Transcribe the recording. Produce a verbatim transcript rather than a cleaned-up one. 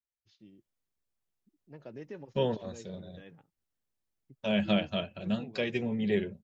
し、なんか寝てもすぐそうなんで試すよね。いみたいな。はいはいはいはい。何回でも見れる。